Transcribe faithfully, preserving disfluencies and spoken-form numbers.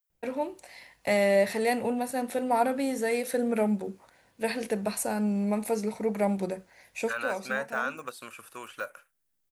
غيرهم. آه خلينا نقول مثلا فيلم عربي زي فيلم رامبو، رحلة البحث عن منفذ لخروج رامبو، ده شفته انا او سمعت سمعت عنه؟ عنه بس ما شفتوش، لا.